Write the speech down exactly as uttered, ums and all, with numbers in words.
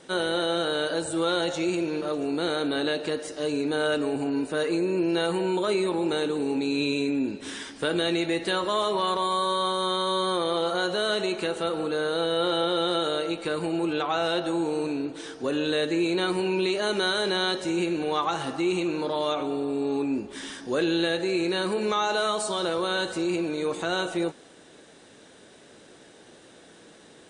أزواجهم أو ما ملكت أيمانهم فإنهم غير ملومين فمن ابتغى وراء ذلك فأولئك هم العادون والذين هم لأماناتهم وعهدهم راعون والذين هم على صلواتهم يحافظون